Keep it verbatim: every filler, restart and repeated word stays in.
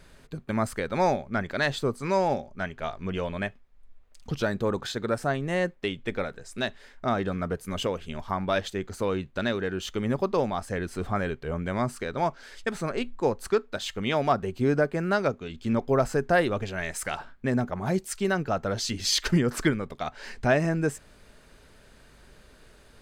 やってますけれども、何かね、一つの何か無料のね、こちらに登録してくださいねって言ってからですね、あいろんな別の商品を販売していく、そういったね、売れる仕組みのことを、まあ、セールスファネルと呼んでますけれども、やっぱそのいっこを作った仕組みを、まあ、できるだけ長く生き残らせたいわけじゃないですか。ね、なんか毎月なんか新しい仕組みを作るのとか大変です。